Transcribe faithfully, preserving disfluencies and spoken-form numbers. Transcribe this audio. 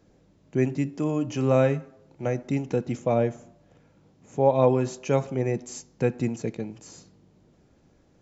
twenty two July nineteen thirty five four hours twelve minutes thirteen seconds